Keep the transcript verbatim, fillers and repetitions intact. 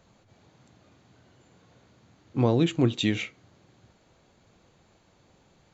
малыш мультиш